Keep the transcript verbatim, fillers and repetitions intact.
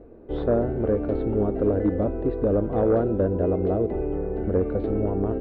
Mereka semua telah dibaptis dalam awan dan dalam laut. Mereka semua makan